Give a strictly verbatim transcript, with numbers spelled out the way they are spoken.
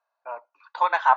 เอ่อโทษนะครับ